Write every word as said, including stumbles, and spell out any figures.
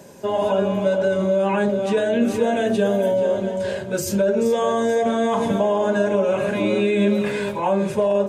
محمد وعجل فرجهم. بسم الله الرحمن الرحيم. عن